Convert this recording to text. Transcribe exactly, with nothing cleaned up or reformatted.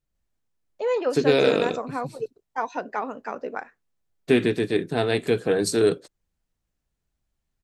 因为有这绳子的那个，种，它会到很高很高，对吧？对对对对，它那个可能是